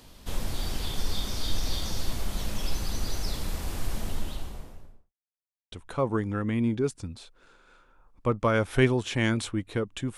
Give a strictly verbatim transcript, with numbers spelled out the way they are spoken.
Of covering the remaining distance, but by a fatal chance we kept too